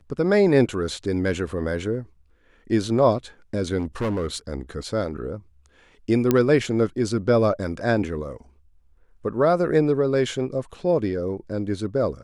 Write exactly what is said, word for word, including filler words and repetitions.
But the main interest in Measure for Measure is not, as in Promos and Cassandra, in the relation of Isabella and Angelo, but rather in the relation of Claudio and Isabella.